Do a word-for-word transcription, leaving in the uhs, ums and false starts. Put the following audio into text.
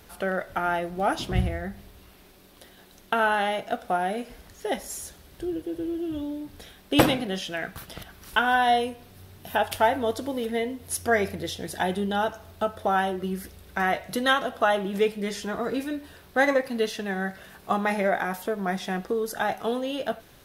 After I wash my hair, I apply this leave-in conditioner. I have tried multiple leave-in spray conditioners. I do not apply leave I do not apply leave-in conditioner or even regular conditioner on my hair after my shampoos. I only